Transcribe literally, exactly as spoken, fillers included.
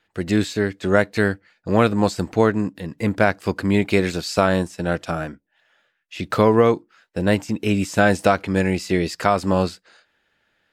producer, director, and one of the most important and impactful communicators of science in our time. She co-wrote the nineteen eighty science documentary series Cosmos,